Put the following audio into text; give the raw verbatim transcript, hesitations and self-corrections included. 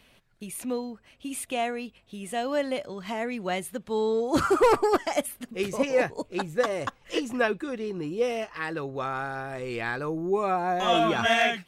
He's small, he's scary, he's oh a little hairy. Where's the ball? Where's the he's ball? He's here, he's there, he's no good in the air. All away, all away. Oh, Meg,